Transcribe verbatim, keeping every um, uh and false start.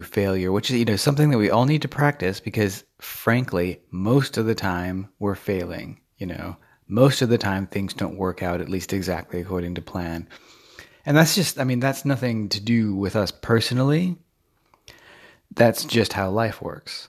failure, which is, you know, something that we all need to practice because, frankly, most of the time we're failing, you know. Most of the time things don't work out at least exactly according to plan. And that's just, I mean, that's nothing to do with us personally. That's just how life works.